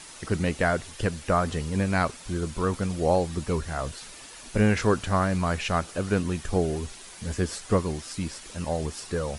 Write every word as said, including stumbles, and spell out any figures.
I could make out he kept dodging in and out through the broken wall of the goat house, but in a short time my shots evidently told, as his struggles ceased and all was still.